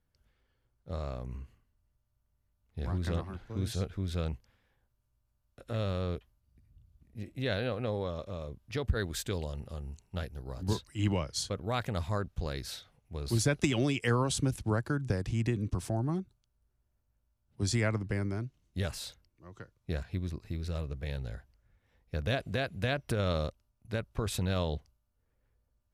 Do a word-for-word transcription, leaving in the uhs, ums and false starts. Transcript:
Um, yeah, Rock who's on, on who's on, who's on, uh, yeah, no, no, uh, uh, Joe Perry was still on, on Night in the Ruts. He was. But Rockin' a Hard Place was. Was that the only Aerosmith record that he didn't perform on? Was he out of the band then? Yes. Okay. Yeah, he was, he was out of the band there. Yeah, that, that, that, uh, that personnel